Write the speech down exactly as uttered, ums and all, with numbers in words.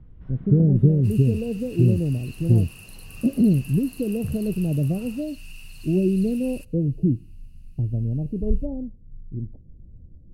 כן, כן, מי שלא זה הוא לא נורמל. כלומר, מי שלא חלק מהדבר הזה, הוא איננו ערכי. אז אני אמרתי באולפן,